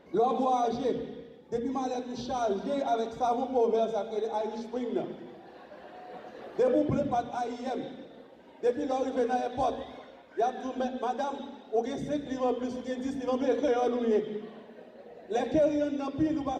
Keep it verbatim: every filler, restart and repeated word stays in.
L'homme voyager, depuis malade chargé avec savon pauvre, ça fait Irish Spring. Depuis pour le pas A I M, depuis l'arrivée dans l'aéroport, il y a tout, madame, on a cinq livres plus, on a dix livres plus, et on a les carrières dans le pile, nous pas